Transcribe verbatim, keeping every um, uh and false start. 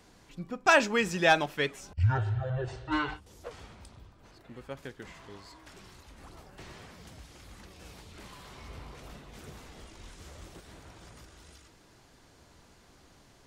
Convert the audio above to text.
Je ne peux pas jouer Zilean en fait. Est-ce qu'on peut faire quelque chose?